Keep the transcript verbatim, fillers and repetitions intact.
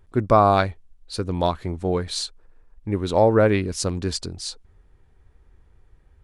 "Goodbye," said the mocking voice, and it was already at some distance.